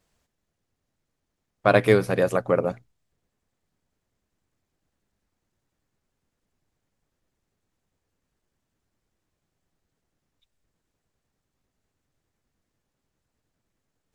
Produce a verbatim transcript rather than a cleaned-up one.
¿Para qué usarías la cuerda?